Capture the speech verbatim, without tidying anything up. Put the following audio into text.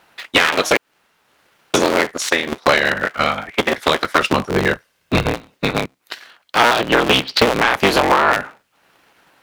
Yeah, looks like like the same player uh, he did for like the first month of the year. Mm-hmm. Mm-hmm. Uh, your leads too, Matthews and Maurer.